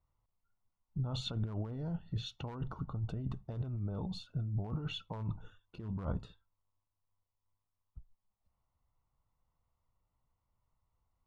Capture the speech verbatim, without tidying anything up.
Nassagaweya historically contained Eden Mills and borders on Kilbride.